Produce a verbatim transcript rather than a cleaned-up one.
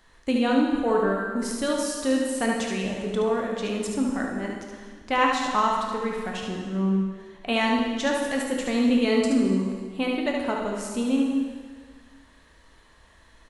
The young porter, who still stood sentry at the door of Jane's compartment, dashed off to the refreshment room, and, just as the train began to move, handed a cup of steaming